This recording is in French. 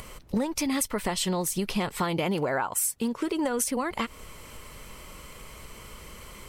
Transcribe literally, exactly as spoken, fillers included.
LinkedIn has professionals you can't find anywhere else, including those who aren't...